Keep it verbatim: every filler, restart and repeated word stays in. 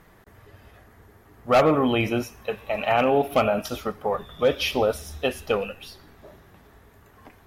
Rebel releases an annual finances report which lists its donors.